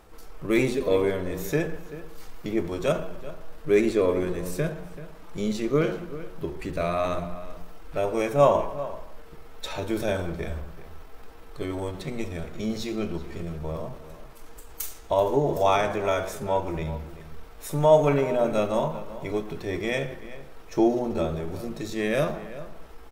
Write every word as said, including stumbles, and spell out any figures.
raise awareness, 이게 뭐죠? raise awareness, 인식을 높이다 라고 해서 자주 사용돼요. 그러니까 요건 챙기세요. 인식을 높이는 거요. of wildlife smuggling. 스머글링이라는 단어, 이것도 되게 좋은 단어예요. 무슨 뜻이에요?